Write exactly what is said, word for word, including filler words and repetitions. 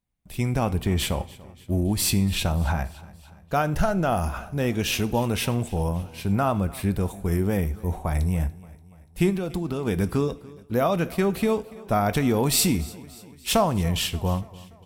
听到的这首无心伤害，感叹呐，那个时光的生活是那么值得回味和怀念。听着杜德伟的歌，聊着 Q Q， 打着游戏，少年时光，